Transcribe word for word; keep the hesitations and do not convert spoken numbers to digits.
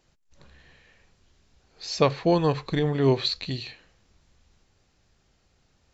сафонов кремлевский